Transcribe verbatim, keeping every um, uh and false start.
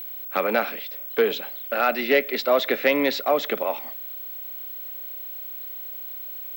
Habe Nachricht. Böse. Radijek ist aus Gefängnis ausgebrochen.